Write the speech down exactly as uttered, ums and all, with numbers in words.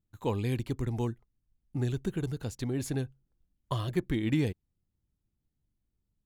കൊള്ളയടിക്കപ്പെടുമ്പോൾ നിലത്ത് കിടന്ന കസ്റ്റമേഴ്സിന് ആകെ പേടിയായി.